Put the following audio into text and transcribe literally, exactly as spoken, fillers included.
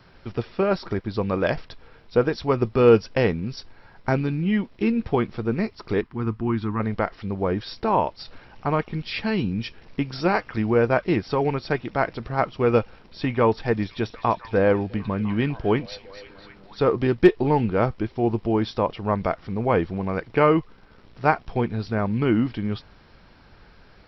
of the first clip is on the left, so that's where the birds ends, and the new in point for the next clip, where the boys are running back from the wave, starts. And I can change exactly where that is. So I want to take it back to perhaps where the seagull's head is just up there, will be my new in point. So it will be a bit longer before the boys start to run back from the wave. And when I let go, that point has now moved, and you'll